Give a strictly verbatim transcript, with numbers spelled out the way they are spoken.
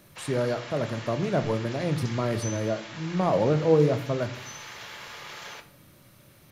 ja tällä kertaa minä voin mennä ensimmäisenä ja mä olen O I F:lle